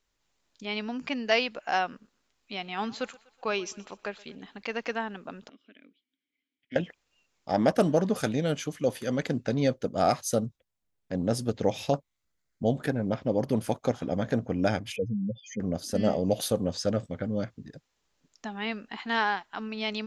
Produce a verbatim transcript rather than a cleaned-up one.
يعني ممكن ده يبقى يعني عنصر كويس نفكر فيه، ان احنا كده كده هنبقى متأخر قوي. حلو. عامة برضو خلينا نشوف لو في أماكن تانية بتبقى أحسن الناس بتروحها. ممكن إن احنا برضو نفكر في الأماكن كلها، مش لازم نحشر نفسنا امم أو نحصر نفسنا في مكان واحد يعني. تمام. احنا أم- يعني